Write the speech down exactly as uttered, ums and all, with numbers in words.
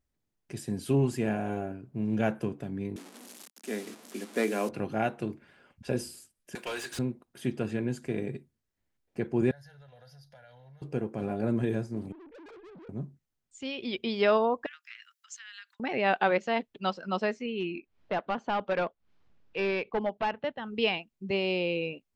que se ensucia, un gato también que le pega a otro gato. O sea, es- se puede decir que son situaciones que, que pudieran ser dolorosas para unos, pero para la gran mayoría no, ¿no? Sí, y, y yo creo que, o sea, la comedia a veces, no, sé- no sé si te ha pasado, pero eh, como parte también de